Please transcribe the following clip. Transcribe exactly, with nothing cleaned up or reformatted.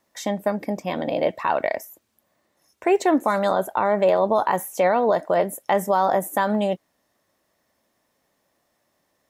from contaminated powders. Preterm formulas are available as sterile liquids as well as some new